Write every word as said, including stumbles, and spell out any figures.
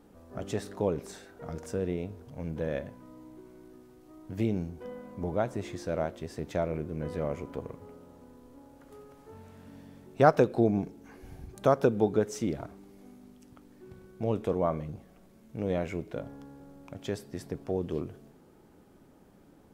acest colț al țării unde vin bogații și săracii să ceară lui Dumnezeu ajutorul. Iată cum toată bogăția multor oameni nu îi ajută. Acest este podul